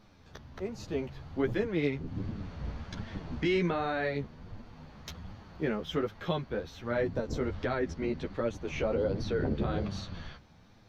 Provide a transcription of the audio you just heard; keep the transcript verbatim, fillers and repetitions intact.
instinct within me be my, you know, sort of compass, right? That sort of guides me to press the shutter at certain times.